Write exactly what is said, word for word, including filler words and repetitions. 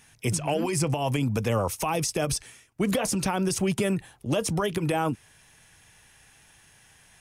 It's mm-hmm. always evolving, but there are five steps. We've got some time this weekend. Let's break them down.